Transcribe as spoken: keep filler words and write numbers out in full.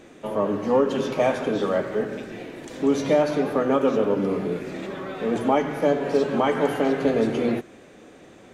From George's casting director, who was casting for another little movie. It was Mike Fenton, Michael Fenton and Gene